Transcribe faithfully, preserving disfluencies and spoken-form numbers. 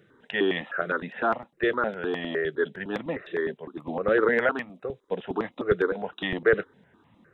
que analizar temas de, del primer mes, eh, porque como no hay reglamento, por supuesto que tenemos que ver